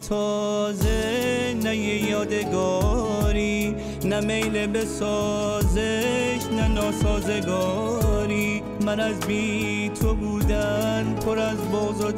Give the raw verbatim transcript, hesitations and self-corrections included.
تازه نه یادگاری، نه میل به سازش نه ناسازگاری. من از بی تو بودن پر از بغض و